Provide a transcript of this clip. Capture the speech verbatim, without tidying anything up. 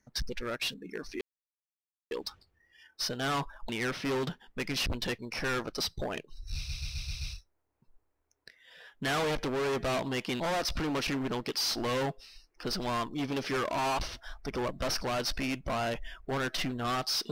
to the direction of the airfield. So now, on the airfield, making sure it's been taken care of at this point. Now we have to worry about making, well, that's pretty much sure we don't get slow, because um, even if you're off the best glide speed by one or two knots,